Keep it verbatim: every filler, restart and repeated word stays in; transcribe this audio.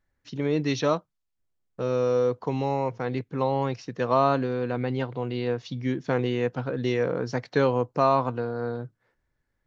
filmer déjà euh, comment, enfin les plans, et cetera, le- la manière dont les euh, figures, enfin les, par- les euh, acteurs parlent. euh,